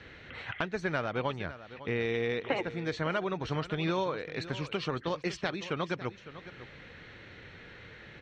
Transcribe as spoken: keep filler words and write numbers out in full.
Antes de nada, Begoña, eh, sí. este fin de semana, bueno, pues hemos tenido este susto y sobre todo este aviso, ¿no? Que